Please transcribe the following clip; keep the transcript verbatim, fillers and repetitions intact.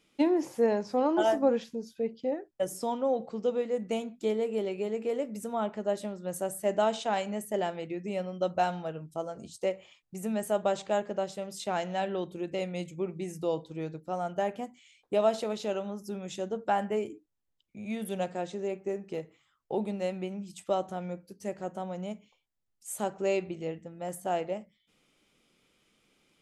Değil misin? Sonra nasıl barıştınız peki? Ya sonra okulda böyle denk gele gele gele gele bizim arkadaşlarımız mesela Seda Şahin'e selam veriyordu. Yanında ben varım falan. İşte bizim mesela başka arkadaşlarımız Şahinlerle oturuyordu. E mecbur biz de oturuyorduk falan derken yavaş yavaş aramız yumuşadı. Ben de yüzüne karşı direkt dedim ki o günden benim hiçbir hatam yoktu. Tek hatam hani saklayabilirdim vesaire.